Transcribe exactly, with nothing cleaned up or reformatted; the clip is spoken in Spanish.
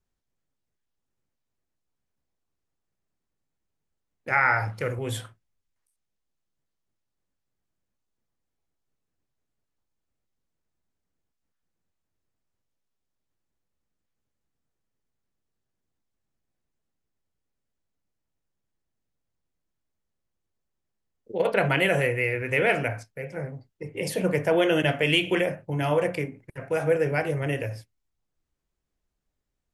Ah, qué orgullo. U otras maneras de, de- de verlas. Eso es lo que está bueno de una película, una obra que la puedas ver de varias maneras.